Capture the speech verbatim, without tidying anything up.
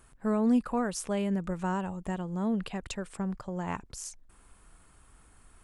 Her only course lay in the bravado that alone kept her from collapse.